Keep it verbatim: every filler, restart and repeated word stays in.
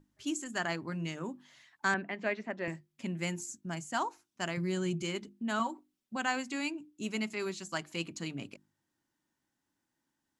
pieces that I were new. Um, and so I just had to convince myself that I really did know what I was doing, even if it was just like fake it till you make it.